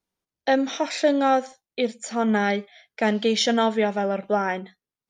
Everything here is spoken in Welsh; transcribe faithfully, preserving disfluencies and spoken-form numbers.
Ymhollyngodd i'r tonnau gan geisio nofio fel o'r blaen.